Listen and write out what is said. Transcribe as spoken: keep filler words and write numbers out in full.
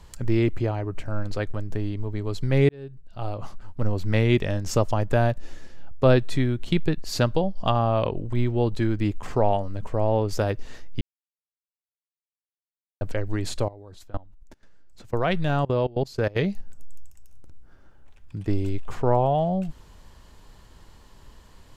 the A P I returns like when the movie was made, uh, when it was made and stuff like that. But to keep it simple, uh, we will do the crawl, and the crawl is that of every Star Wars film. So for right now, though, we'll say the crawl